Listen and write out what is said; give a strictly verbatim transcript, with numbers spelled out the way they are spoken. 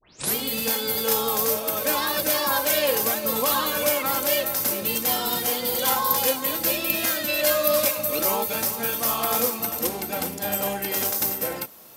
രോഗങ്ങൾ മാറും